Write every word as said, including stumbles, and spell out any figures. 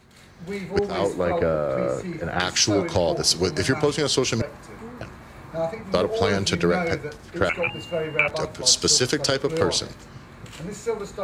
without like a, an actual call. This, if you're posting on social media without a plan to direct traffic to a specific type of person,